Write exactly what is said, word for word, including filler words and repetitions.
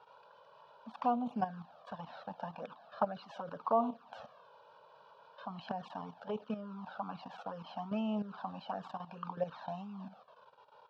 אז כמה זמן צריך לתרגל? חמש עשרה דקות, חמישה עשר ריטריטים, חמש עשרה שנים, חמישה עשר גלגולי חיים.